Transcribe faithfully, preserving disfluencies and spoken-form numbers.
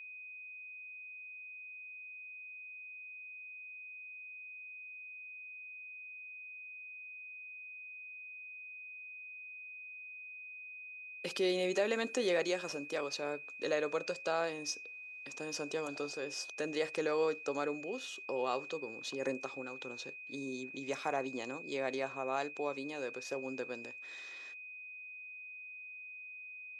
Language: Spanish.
Es que inevitablemente llegarías a Santiago, o sea, el aeropuerto está en, S- está en Santiago, entonces tendrías que luego tomar un bus o auto, como si rentas un auto, no sé, y, y viajar a Viña, ¿no? Llegarías a Valpo, a Viña, después según depende.